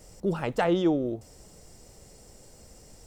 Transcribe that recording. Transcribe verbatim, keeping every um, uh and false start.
กูหายใจอยู่